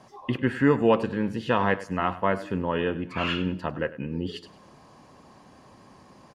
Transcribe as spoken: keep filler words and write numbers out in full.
Ich befürworte den Sicherheitsnachweis für neue Vitamintabletten nicht.